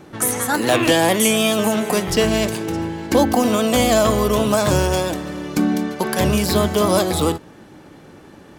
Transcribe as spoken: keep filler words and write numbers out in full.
Labda aliyengumkweche ukunonea huruma ukanizodoa zote.